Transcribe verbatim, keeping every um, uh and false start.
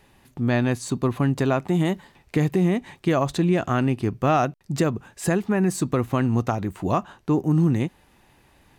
manage super fund چلاتے ہیں کہتے ہیں کہ آسٹریلیا آنے کے بعد جب سیلف مینج سپر فنڈ متعارف ہوا تو انہوں نے